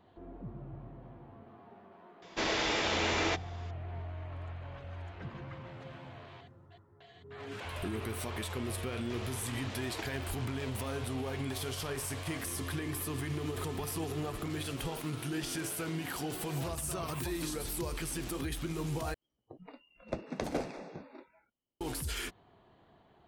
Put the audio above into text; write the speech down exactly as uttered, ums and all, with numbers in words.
Ripple, fuck, ich komm ins Battle und besiege dich, kein Problem, weil du eigentlich der Scheiße kickst. Du klingst so wie nur mit Kompressoren abgemischt und hoffentlich ist dein Mikrofon wasserdicht. Du rappst so aggressiv, doch ich bin nur bei